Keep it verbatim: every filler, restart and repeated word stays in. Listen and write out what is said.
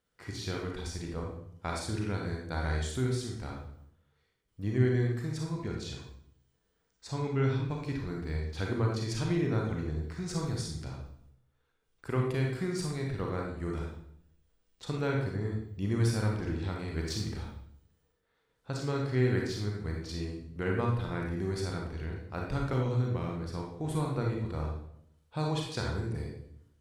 그 지역을 다스리던 아수르라는 나라의 수도였습니다. 니느웨는 큰 성읍이었지요. 성읍을 한 바퀴 도는데 자그마치 삼 일이나 걸리는 큰 성이었습니다. 그렇게 큰 성에 들어간 요나. 첫날 그는 니느웨 사람들을 향해 외칩니다. 하지만 그의 외침은 왠지 멸망당할 니느웨 사람들을 안타까워하는 마음에서 호소한다기보다 하고 싶지 않은데